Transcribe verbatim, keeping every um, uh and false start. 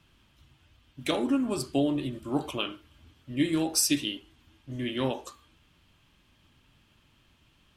Golden was born in Brooklyn, New York City, New York.